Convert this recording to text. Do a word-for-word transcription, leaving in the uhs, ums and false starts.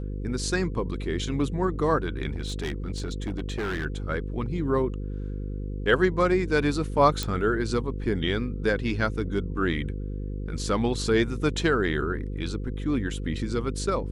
in the same publication, was more guarded in his statements as to the terrier type when he wrote, "Everybody that is a fox hunter is of opinion that he hath a good breed, and some will say that the terrier is a peculiar species of itself.